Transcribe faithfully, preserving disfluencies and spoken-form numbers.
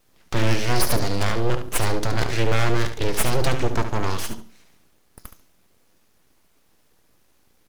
Per il resto dell'anno Zentara rimane il centro più popoloso.